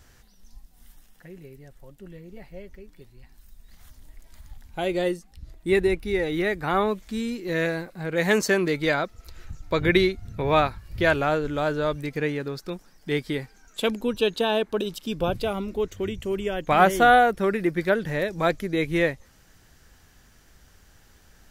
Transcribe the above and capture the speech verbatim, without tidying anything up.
कहीं ले रहा फोटो ले रहा है कहीं कर रहा। हाय गाइज, ये देखिए ये गांव की रहन सहन देखिए आप। पगड़ी वाह क्या लाज लाजवाब दिख रही है दोस्तों। देखिए सब कुछ अच्छा है पर इसकी भाषा हमको थोड़ी थोड़ी आती है। भाषा थोड़ी डिफिकल्ट है, बाकी देखिए